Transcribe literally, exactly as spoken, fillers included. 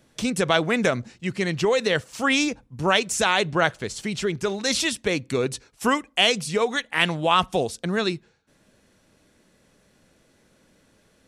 Quinta by Wyndham, you can enjoy their free Bright Side breakfast featuring delicious baked goods, fruit, eggs, yogurt, and waffles. And really,